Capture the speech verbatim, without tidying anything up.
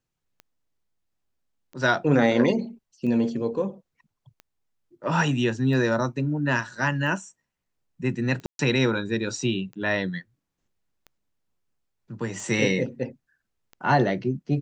O sea, Una M, si no me equivoco. ay, Dios mío, de verdad tengo unas ganas de tener tu cerebro, en serio, sí, la M. No puede ser. ¡Hala! ¿Qué, qué,